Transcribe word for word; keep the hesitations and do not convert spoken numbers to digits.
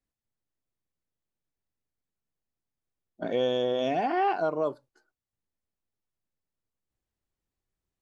إيه قربت.